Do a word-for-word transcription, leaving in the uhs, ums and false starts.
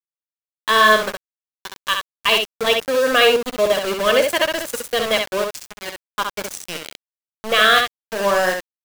Um, I, I like to remind people that we want to set up a system that works for your toughest student, not for